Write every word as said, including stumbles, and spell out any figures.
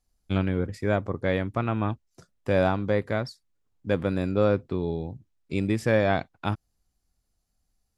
en la universidad, porque ahí en Panamá te dan becas dependiendo de tu índice a-